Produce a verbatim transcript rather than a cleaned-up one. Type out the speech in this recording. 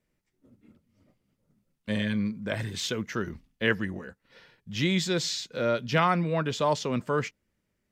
And that is so true everywhere. Jesus, uh, John warned us also in First